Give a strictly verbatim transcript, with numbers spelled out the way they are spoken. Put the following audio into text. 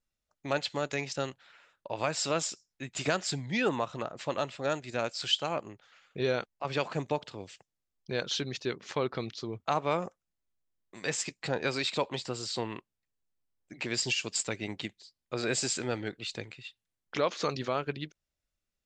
manchmal denke ich dann, oh, weißt du was, die ganze Mühe machen von Anfang an wieder als zu starten, Ja, habe ich auch keinen Bock drauf. ja, stimme ich dir vollkommen zu. Aber es gibt kein, also ich glaube nicht, dass es so einen gewissen Schutz dagegen gibt. Also es ist immer möglich, denke ich. Glaubst du an die wahre Liebe?